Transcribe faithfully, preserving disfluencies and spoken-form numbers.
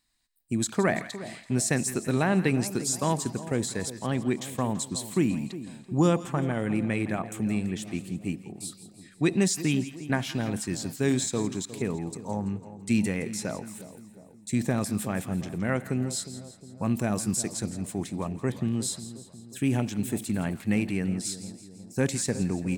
He was correct in the sense that the landings that started the process by which France was freed were primarily made up from the English-speaking peoples. Witness the nationalities of those soldiers killed on D-Day itself. two thousand five hundred Americans, one thousand six hundred forty-one Britons, three hundred fifty-nine Canadians, thirty-seven Norwegians,